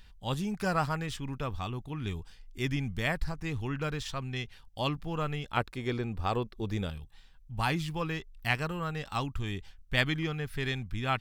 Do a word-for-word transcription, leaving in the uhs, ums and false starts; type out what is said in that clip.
অজিঙ্কা রাহানে শুরুটা ভালো করলেও এদিন ব্যাট হাতে হোল্ডারের সামনে অল্প রানেই আটকে গেলেন ভারত অধিনায়ক। বাইশ বলে এগারো রানে আউট হয়ে প্যাভিলিয়নে ফেরেন বিরাট